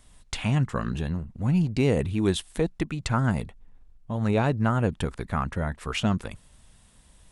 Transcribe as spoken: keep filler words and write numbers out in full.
tantrums, and when he did, he was fit to be tied. Only I'd not have took the contract for something.